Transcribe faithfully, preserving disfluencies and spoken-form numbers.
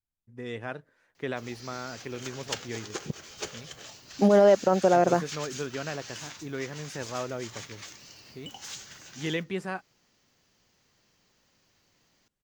de dejar que la misma, que los mismos opioides, ¿sí? Bueno, de pronto, la verdad. Entonces no, lo llevan a la casa y lo dejan encerrado en la habitación, ¿sí? Y él empieza